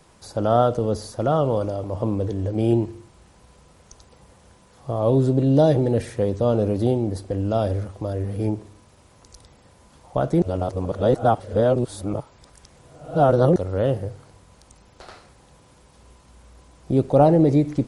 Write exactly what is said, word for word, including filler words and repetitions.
सलातु वस्सलामु अला मुहम्मदिल अमीन। अऊज़ु बिल्लाहि मिनश शैतानिर रजीम, बिस्मिल्लाहिर रहमानिर रहीम। ख़वातीन कर रहे हैं, ये कुरान मजीद की